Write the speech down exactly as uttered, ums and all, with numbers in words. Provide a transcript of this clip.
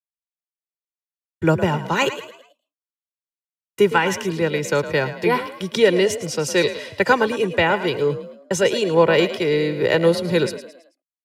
Blåbærvej. Det er vejskilt, jeg læser op her. Det ja. giver næsten sig selv. Der kommer lige en bærvinget. Altså en, hvor der ikke øh, er noget som helst